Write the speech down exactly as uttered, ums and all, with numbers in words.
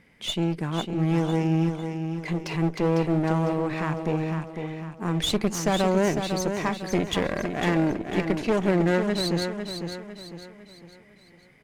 She got really contented, mellow, happy. Um, she could settle in. She's a pack creature, and you could feel her nervousness.